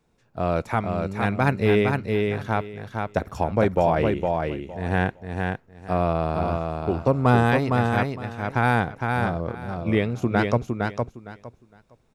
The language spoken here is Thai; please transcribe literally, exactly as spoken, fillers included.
ทำงานบ้านเองบ้านเองครับนะครับจัดของบ่อยๆบ่อยๆนะฮะนะฮะปลูกต้นไม้นะครับถ้าถ้าเลี้ยงสุนัขก็สุนัขก็สุนัขก็สุนัขก็